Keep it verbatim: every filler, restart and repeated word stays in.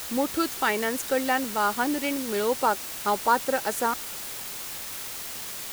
Muthoot finance कडल्यान वाहन रीण मेळोवपाक हांव पात्र आसां?